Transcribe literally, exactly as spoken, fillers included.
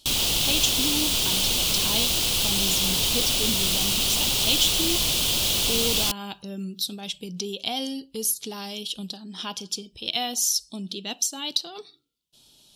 Page View, ein Teil von diesem Kit, den wir senden, ist ein Page View. Oder ähm, zum Beispiel D L ist gleich und dann H T T P S und die Webseite.